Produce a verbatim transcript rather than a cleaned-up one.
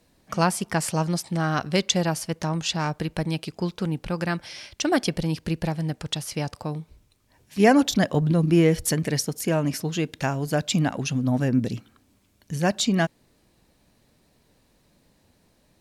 Klasika, slavnostná večera, svätá omša a prípadne nejaký kultúrny program. Čo máte pre nich pripravené počas sviatkov? Vianočné obdobie v Centre sociálnych služieb té á ó začína už v novembri. Začína